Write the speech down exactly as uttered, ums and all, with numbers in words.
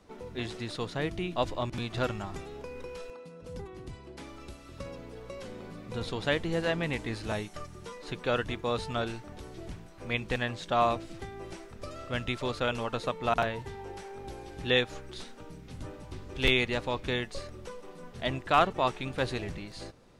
is the society of Ami Jharna. The society has amenities like security personnel, maintenance staff, twenty-four seven water supply, lifts, play area for kids, and car parking facilities.